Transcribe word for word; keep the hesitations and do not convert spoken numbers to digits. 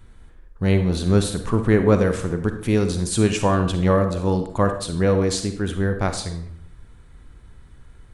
Rain was the most appropriate weather for the brickfields and sewage farms and yards of old carts and railway sleepers we were passing.